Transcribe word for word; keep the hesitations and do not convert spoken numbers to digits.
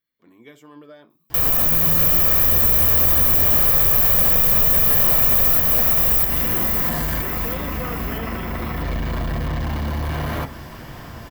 And you guys remember that?